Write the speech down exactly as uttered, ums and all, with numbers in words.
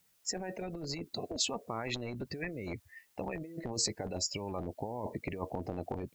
você vai traduzir toda a sua página aí do teu e-mail. Então, o e-mail que você cadastrou lá no Copy, criou a conta na corretora,